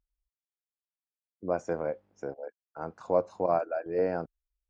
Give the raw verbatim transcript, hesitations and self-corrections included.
Bah, c'est vrai, c'est vrai. Un trois trois à l'aller, un